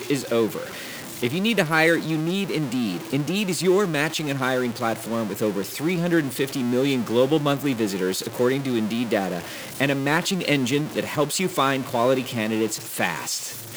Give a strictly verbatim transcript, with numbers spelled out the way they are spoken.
is over. If you need to hire, you need Indeed. Indeed is your matching and hiring platform with over three hundred fifty million global monthly visitors, according to Indeed data, and a matching engine that helps you find quality candidates fast.